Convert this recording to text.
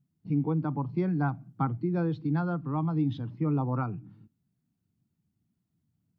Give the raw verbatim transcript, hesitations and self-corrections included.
cincuenta por ciento la partida destinada al programa de inserción laboral.